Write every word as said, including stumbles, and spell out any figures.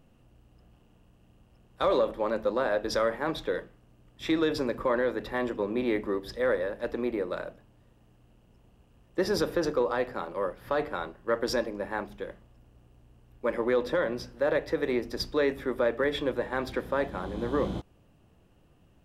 Our loved one at the lab is our hamster. She lives in the corner of the Tangible Media Group's area at the Media Lab. This is a physical icon, or phycon, representing the hamster. When her wheel turns, that activity is displayed through vibration of the hamster phycon in the room.